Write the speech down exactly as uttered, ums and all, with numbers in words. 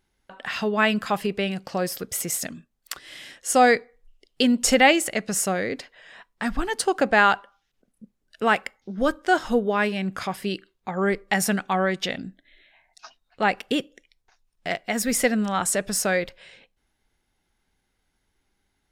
Hawaiian coffee being a closed loop system. So in today's episode, I want to talk about like what the Hawaiian coffee or- as an origin, like it, as we said in the last episode,